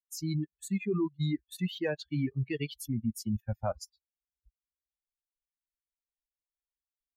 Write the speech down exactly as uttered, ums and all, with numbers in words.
Medizin, Psychologie, Psychiatrie und Gerichtsmedizin verfasst.